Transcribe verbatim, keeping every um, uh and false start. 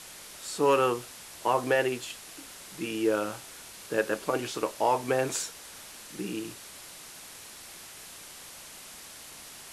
sort of augment each the uh, that that plunger sort of augments the